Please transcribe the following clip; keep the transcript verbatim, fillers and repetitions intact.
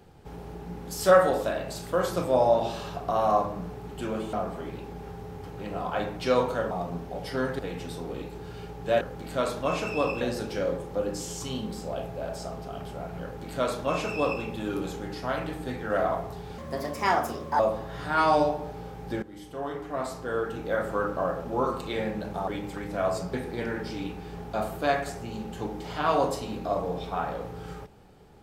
Several things. First of all, um, do a lot of reading. You know, I joke on alternative pages a week that because much of what we is a joke, but it seems like that sometimes around here. Because much of what we do is we're trying to figure out the totality of how the Restoring Prosperity effort, our work in uh, Green three thousand Energy affects the totality of Ohio.